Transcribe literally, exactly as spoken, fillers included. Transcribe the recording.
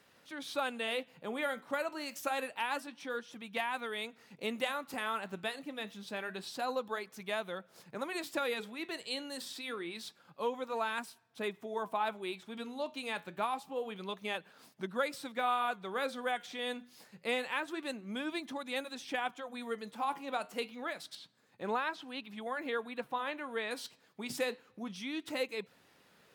Easter Sunday, and we are incredibly excited as a church to be gathering in downtown at the Benton Convention Center to celebrate together. And let me just tell you, as we've been in this series over the last, say, four or five weeks, we've been looking at the gospel, we've been looking at the grace of God, the resurrection, and as we've been moving toward the end of this chapter, we have been talking about taking risks. And last week, if you weren't here, we defined a risk. We said, would you take a